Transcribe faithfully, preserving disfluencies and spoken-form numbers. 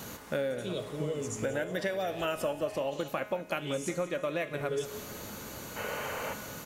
เออดังนั้นไม่ใช่ว่ามาสองต่อสองเป็นฝ่ายป้องกันเหมือนที่เขาจะตอนแรกนะครับ